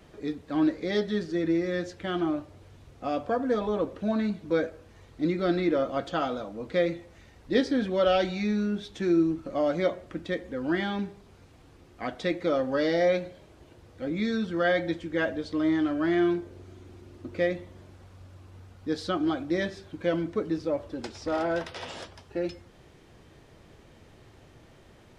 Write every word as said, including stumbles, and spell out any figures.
It, on the edges, it is kind of uh, probably a little pointy, but and you're gonna need a, a tie level. Okay, this is what I use to uh, help protect the rim. I take a rag, a used rag that you got just laying around. Okay, just something like this. Okay, I'm gonna put this off to the side. Okay.